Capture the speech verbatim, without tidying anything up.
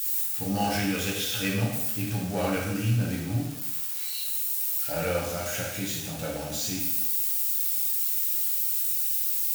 pour manger nos excréments et pour boire leur urine avec vous. Alors, Rav Shakeh s'étant avancé,